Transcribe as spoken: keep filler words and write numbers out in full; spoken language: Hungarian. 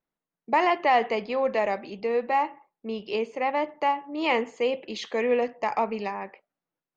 Beletelt egy jó darab időbe, míg észrevette, milyen szép is körülötte a világ.